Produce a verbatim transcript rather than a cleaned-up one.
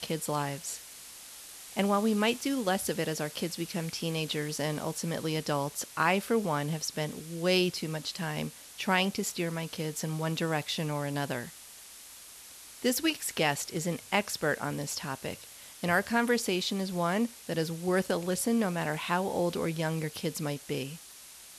kids' lives. And while we might do less of it as our kids become teenagers and ultimately adults, I, for one, have spent way too much time trying to steer my kids in one direction or another. This week's guest is an expert on this topic, and our conversation is one that is worth a listen no matter how old or young your kids might be.